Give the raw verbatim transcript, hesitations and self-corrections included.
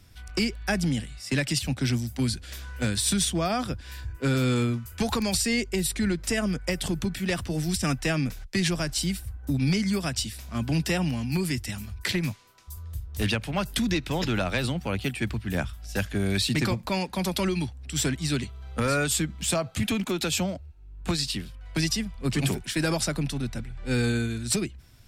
et admirer? C'est la question que je vous pose euh, ce soir. Euh, pour commencer, est-ce que le terme être populaire pour vous, c'est un terme péjoratif ou mélioratif? Un bon terme ou un mauvais terme? Clément? Eh bien, pour moi, tout dépend de la raison pour laquelle tu es populaire. C'est-à-dire que si Mais t'es quand, po- quand, quand t'entends le mot, tout seul, isolé euh, c'est, ça a plutôt une connotation positive. Positive? Ok, fait, je fais d'abord ça comme tour de table. Euh, Zoé?